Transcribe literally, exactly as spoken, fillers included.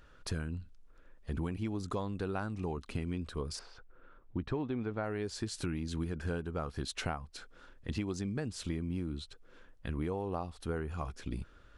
turn, and when he was gone the landlord came in to us. We told him the various histories we had heard about his trout, and he was immensely amused, and we all laughed very heartily.